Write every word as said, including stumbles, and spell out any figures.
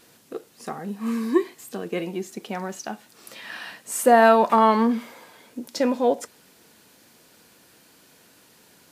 Oops, sorry, still getting used to camera stuff. So, um, Tim Holtz.